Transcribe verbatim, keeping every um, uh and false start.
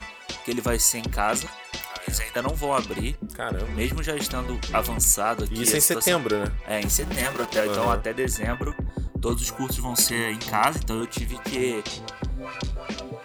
que ele vai ser em casa. Eles ainda não vão abrir. Caramba. Mesmo já estando avançado aqui. Isso em setembro, né? É, em setembro até. Uhum. Então até dezembro todos os cursos vão ser em casa. Então eu tive que